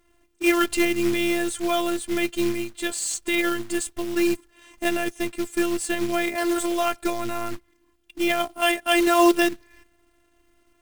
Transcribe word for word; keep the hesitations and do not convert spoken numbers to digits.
irritating me as well as making me just stare in disbelief, and I think you feel the same way, and there's a lot going on. Yeah, I, I know that